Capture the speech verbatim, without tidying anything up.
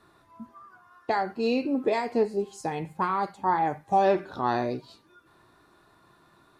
Dagegen wehrte sich sein Vater erfolgreich.